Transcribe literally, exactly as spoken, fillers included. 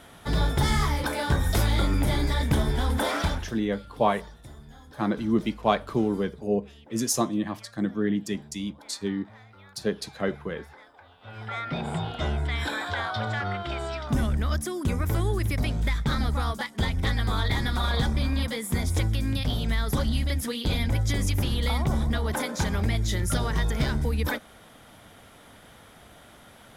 Naturally, are quite kind of you would be quite cool with, or is it something you have to kind of really dig deep to to, to cope with? No, not at all. You're a fool if you think that I'm a roll back like animal, animal up in your business, checking your emails, what you've been tweeting, pictures you're feeling, no attention or mention, so I had to hit up all your friends.